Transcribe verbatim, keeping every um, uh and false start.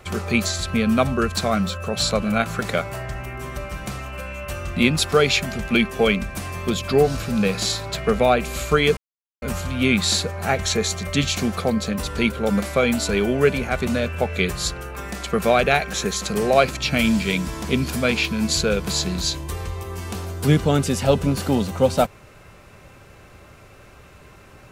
repeated to me a number of times across southern Africa. The inspiration for Blue Point was drawn from this to provide free of use access to digital content to people on the phones they already have in their pockets, to provide access to life-changing information and services. Blue Point is helping schools across Africa